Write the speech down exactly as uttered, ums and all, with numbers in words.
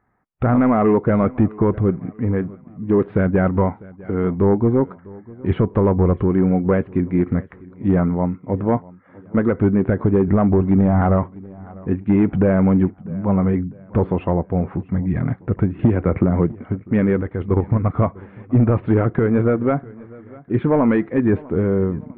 Tehát nem árulok el nagy titkot, hogy én egy gyógyszergyárba ö, dolgozok, és ott a laboratóriumokban egy-két gépnek ilyen van adva. Meglepődnétek, hogy egy Lamborghini ára egy gép, de mondjuk valamelyik daszos alapon fut meg ilyenek. Tehát, hogy hihetetlen, hogy, hogy milyen érdekes dolgok vannak a industrial környezetben. És valamelyik egyrészt ö,